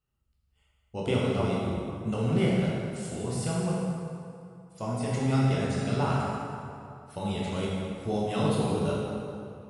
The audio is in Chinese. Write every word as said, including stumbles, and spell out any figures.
我便闻到一股浓烈的佛香味。房间中央点了几根蜡烛，风一吹，火苗左右的